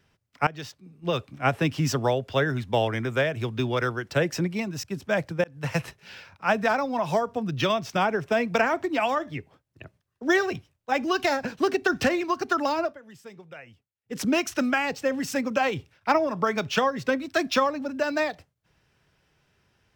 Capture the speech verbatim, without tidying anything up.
I just, look, I think he's a role player who's bought into that. He'll do whatever it takes. And, again, this gets back to that. that I, I don't want to harp on the John Snyder thing, but how can you argue? Yeah. Really? Like, look at look at their team. Look at their lineup every single day. It's mixed and matched every single day. I don't want to bring up Charlie's name. You think Charlie would have done that?